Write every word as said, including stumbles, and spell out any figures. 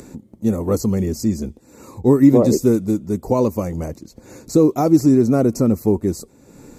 you know, WrestleMania season, or even right. just the, the, the qualifying matches. So obviously there's not a ton of focus.